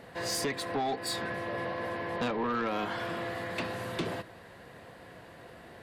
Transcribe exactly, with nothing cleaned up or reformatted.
six bolts that were uh,